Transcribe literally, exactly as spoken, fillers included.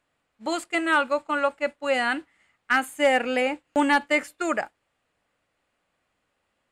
Busquen algo con lo que puedan hacerle una textura.